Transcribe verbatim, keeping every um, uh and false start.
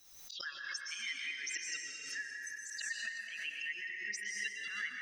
Flowers and here's a silver. Start by saving thirty-three percent with Prime.